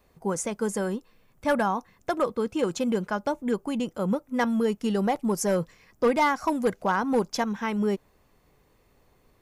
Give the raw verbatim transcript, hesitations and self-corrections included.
của xe cơ giới. Theo đó, tốc độ tối thiểu trên đường cao tốc được quy định ở mức năm mươi ki lô mét một giờ, tối đa không vượt quá một trăm hai mươi